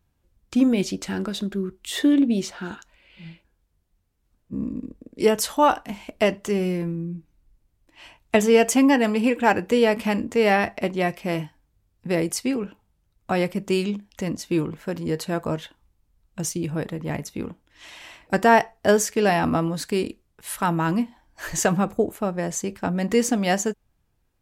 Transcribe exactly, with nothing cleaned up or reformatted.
de mæssige tanker, som du tydeligvis har? Jeg tror, at... Øh, altså jeg tænker nemlig helt klart, at det jeg kan, det er, at jeg kan være i tvivl, og jeg kan dele den tvivl, fordi jeg tør godt at sige højt, at jeg er i tvivl. Og der adskiller jeg mig måske fra mange, som har brug for at være sikre. Men det, som jeg så